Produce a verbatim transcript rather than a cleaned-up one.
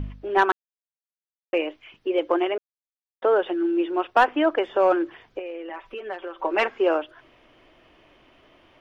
una manera y de poner en todos en un mismo espacio, que son eh, las tiendas, los comercios,